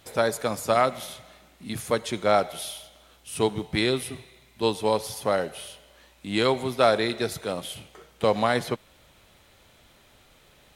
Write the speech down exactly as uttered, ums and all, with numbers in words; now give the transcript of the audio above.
Estais cansados e fatigados, sob o peso dos vossos fardos, e eu vos darei descanso. Tomai sobre